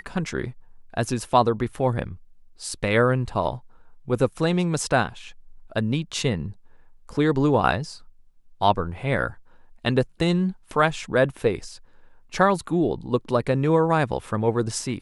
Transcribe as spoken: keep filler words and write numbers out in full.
country as his father before him, spare and tall, with a flaming mustache, a neat chin, clear blue eyes, auburn hair, and a thin, fresh red face. Charles Gould looked like a new arrival from over the sea.